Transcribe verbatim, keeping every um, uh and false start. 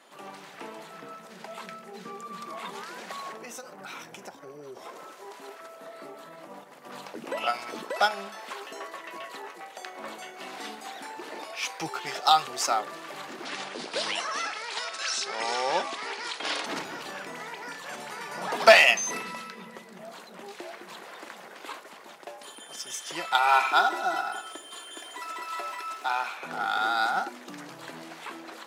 Bisa, ah, kita oh. Bang, bang. Spuck mich an, du Sau. So. Bam. Was ist hier? Aha. Aha.